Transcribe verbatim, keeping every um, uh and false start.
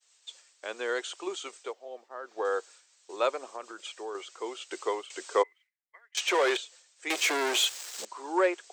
And they're exclusive to Home Hardware, eleven hundred stores coast to coast to coast. Parts Choice features great